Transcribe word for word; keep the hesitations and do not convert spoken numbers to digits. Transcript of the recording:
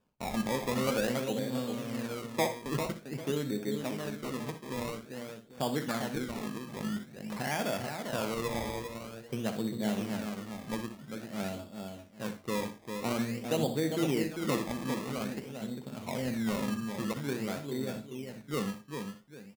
mỗi con nó để nó cũng tốt cứ điều kiện sống nó so với Việt Nam thì khá rồi thu nhập của Việt Nam có một cái cái gì cái đầu ông nói là hỏi em tư vấn luôn là cái